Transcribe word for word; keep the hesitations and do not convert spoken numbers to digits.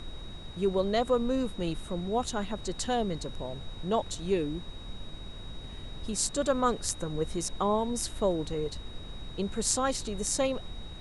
You will never move me from what I have determined upon, not you." He stood amongst them with his arms folded, in precisely the same